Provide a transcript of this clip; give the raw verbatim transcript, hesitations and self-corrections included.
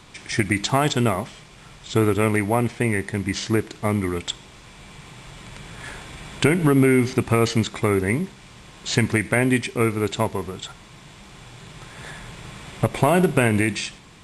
should be tight enough so that only one finger can be slipped under it. Don't remove the person's clothing, simply bandage over the top of it. Apply the bandage